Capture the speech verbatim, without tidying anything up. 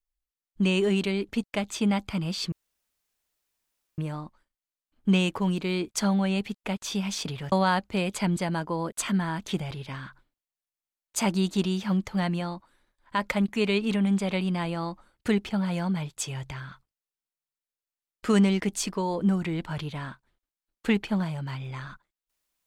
내 의를 빛같이 나타내시며 내 공의를 정오의 빛같이 하시리로. 여호와 앞에 잠잠하고 참아 기다리라. 자기 길이 형통하며 악한 꾀를 이루는 자를 인하여 불평하여 말지어다. 분을 그치고 노를 버리라. 불평하여 말라.